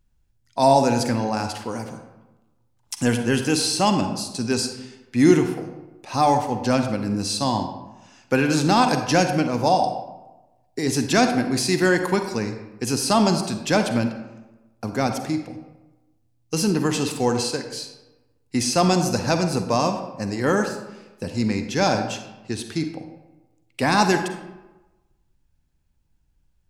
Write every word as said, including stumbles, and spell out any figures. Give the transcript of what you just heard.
all that is going to last forever. There's, there's this summons to this beautiful, powerful judgment in this psalm. But it is not a judgment of all. It's a judgment, we see very quickly, it's a summons to judgment of God's people. Listen to verses four to six. He summons the heavens above and the earth that he may judge his people. Gathered